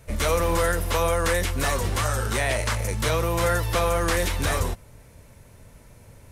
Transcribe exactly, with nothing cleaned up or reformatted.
Go to work for a rich nigga. Yeah, go to work for a rich nigga.